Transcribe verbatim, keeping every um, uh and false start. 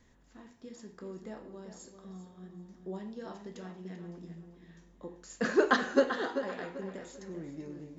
Five years ago, that was on one year after joining M O E. Oops, I, I think that's too revealing.